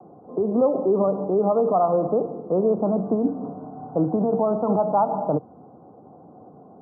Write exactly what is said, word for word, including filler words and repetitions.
এগুলো এইভাবেই করা হয়েছে। এই যে এখানে তিন, তাহলে তিনের পরের সংখ্যা চার, তাহলে